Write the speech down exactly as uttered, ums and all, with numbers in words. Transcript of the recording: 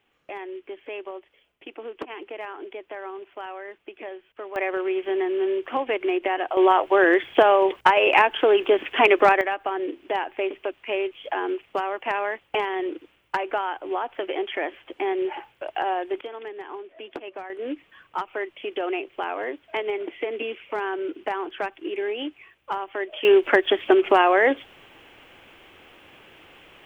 and disabled, people who can't get out and get their own flowers because for whatever reason, and then COVID made that a lot worse. So I actually just kind of brought it up on that Facebook page, um, Flower Power, and I got lots of interest, and uh, the gentleman that owns B K Gardens offered to donate flowers, and then Cindy from Balance Rock Eatery offered to purchase some flowers.